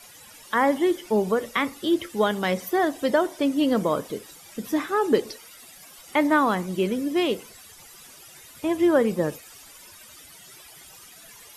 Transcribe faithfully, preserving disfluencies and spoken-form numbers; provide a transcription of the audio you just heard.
I'll reach over and eat one myself without thinking about it. It's a habit. And now I'm gaining weight. Everybody does.